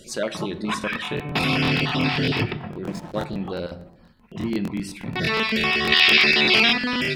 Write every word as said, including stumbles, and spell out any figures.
It's actually a D star shape. We're just plucking the D and B string.